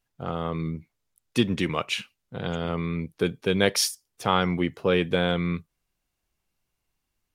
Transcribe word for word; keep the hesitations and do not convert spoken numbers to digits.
um, didn't do much. Um, the the next time we played them,